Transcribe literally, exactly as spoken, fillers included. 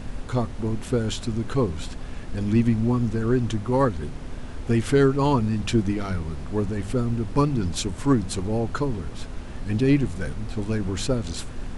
cockboat fast to the coast, and leaving one therein to guard it, they fared on into the island, where they found abundance of fruits of all colors, and ate of them till they were satisfied.